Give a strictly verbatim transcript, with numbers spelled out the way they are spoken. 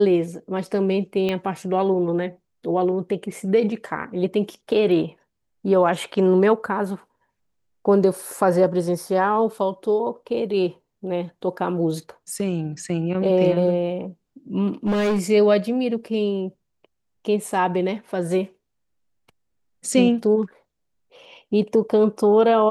beleza, mas também tem a parte do aluno, né? O aluno tem que se dedicar, ele tem que querer. E eu acho que no meu caso, quando eu fazia presencial, faltou querer, né, tocar música. Sim, sim, eu entendo. É, m- mas eu admiro quem, quem sabe, né, fazer. E Sim, tu, e tu cantora,